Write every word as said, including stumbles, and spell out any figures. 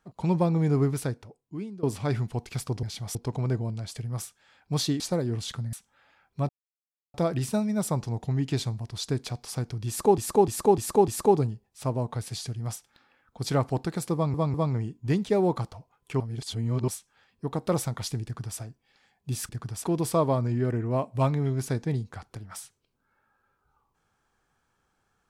この番組のウェブサイト、ウィンドウズ ポッドキャスト ドットコム でご案内しております。もししたらよろしくお願いします。また、リスナーの皆さんとのコミュニケーション場としてチャットサイト Discord、Discord、Discord、Discord、Discord にサーバーを開設しております。こちらはポッドキャスト番組、番組電気屋ウォーカーと今日見る運用です。よかったら参加してみてください。Discord サーバーの ユーアールエル は番組ウェブサイトにリンク貼ってあります。